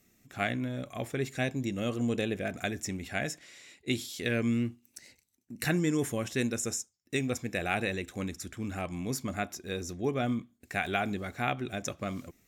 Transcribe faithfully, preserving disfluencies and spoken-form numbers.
keine Auffälligkeiten. Die neueren Modelle werden alle ziemlich heiß. Ich ähm, kann mir nur vorstellen, dass das irgendwas mit der Ladeelektronik zu tun haben muss. Man hat äh, sowohl beim Laden über Kabel als auch beim